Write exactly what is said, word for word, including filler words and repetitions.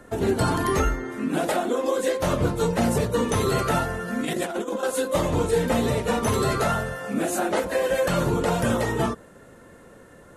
न जानू मुझे कब तो कैसे तू मिलेगा, ये जानू बस तो मुझे मिलेगा मिलेगा, मैं संग तेरे रहूं ना रहूं।